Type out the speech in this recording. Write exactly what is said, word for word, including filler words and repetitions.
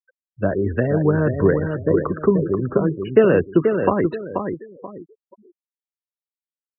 that if there were Brits, they could convince our killers to fight.